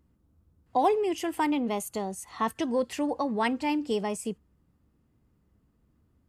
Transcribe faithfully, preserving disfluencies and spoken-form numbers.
All mutual fund investors have to go through a one-time K Y C.